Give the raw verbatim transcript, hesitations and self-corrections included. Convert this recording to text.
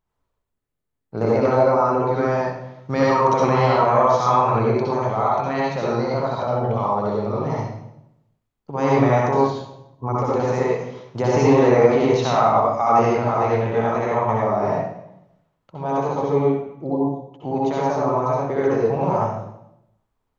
लेकिन अगर मान लो कि मैं मेन रोड तक नहीं आ पाया और शाम हो गई तो मैं रात में चलने का खतरा में उठाऊंगा जंगल में। तो भाई मैं तो मतलब जैसे जैसे ही मुझे लगेगा कि अच्छा अब आधे आधे घंटे में अंधेरा होने वाला है, तो मैं तो सबसे ऊ- ऊंचा सा लंबा सा पेड़ देखूंगा